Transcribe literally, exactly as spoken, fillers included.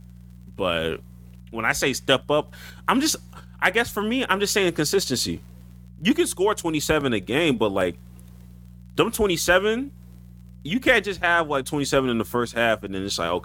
But when I say step up, I'm just, I guess for me, I'm just saying consistency. You can score twenty-seven a game, but like them twenty-seven, you can't just have like twenty-seven in the first half and then it's like,